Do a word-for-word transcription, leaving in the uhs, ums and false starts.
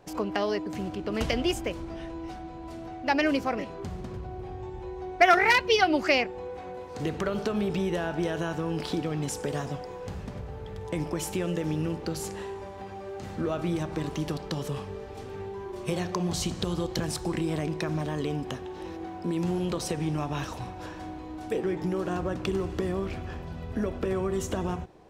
contado de tu finiquito, ¿me entendiste? Dame el uniforme. ¡Pero rápido, mujer! De pronto mi vida había dado un giro inesperado. En cuestión de minutos, lo había perdido todo. Era como si todo transcurriera en cámara lenta. Mi mundo se vino abajo, pero ignoraba que lo peor, lo peor estaba